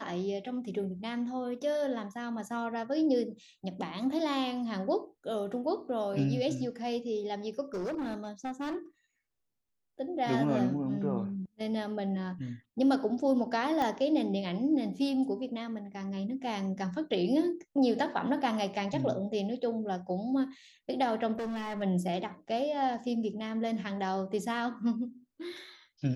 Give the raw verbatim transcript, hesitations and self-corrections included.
tại trong thị trường Việt Nam thôi, chứ làm sao mà so ra với như Nhật Bản, Thái Lan, Hàn Quốc, rồi Trung Quốc, rồi ừ, u ét, ừ. u ca thì làm gì có cửa mà mà so sánh. Tính ra đúng rồi, là, đúng rồi, đúng rồi. Nên là mình ừ. nhưng mà cũng vui một cái là cái nền điện ảnh, nền phim của Việt Nam mình càng ngày nó càng càng phát triển á, nhiều tác phẩm nó càng ngày càng chất ừ. lượng, thì nói chung là cũng biết đâu trong tương lai mình sẽ đặt cái phim Việt Nam lên hàng đầu thì sao.